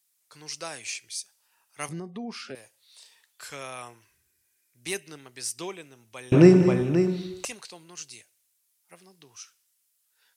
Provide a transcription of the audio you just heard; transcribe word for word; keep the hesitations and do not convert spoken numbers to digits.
к нуждающимся, равнодушие к бедным, обездоленным, больным, больным, тем, кто в нужде. Равнодушие.